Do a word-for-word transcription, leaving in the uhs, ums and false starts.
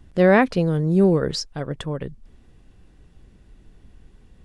They're acting on yours, I retorted.